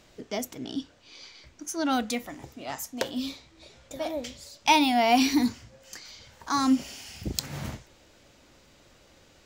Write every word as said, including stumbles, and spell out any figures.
with Destiny. Looks a little different if you ask me. It does. Anyway, um,